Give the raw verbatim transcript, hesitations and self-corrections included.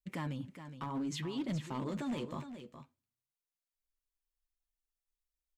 Gummy. Always read and follow the label.